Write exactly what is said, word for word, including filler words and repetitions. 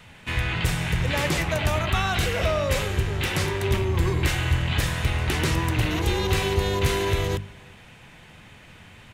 La dieta normal.